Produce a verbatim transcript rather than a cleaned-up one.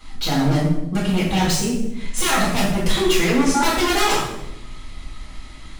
Gentlemen, looking at Darcy, Sarah defended the country and was nothing at all.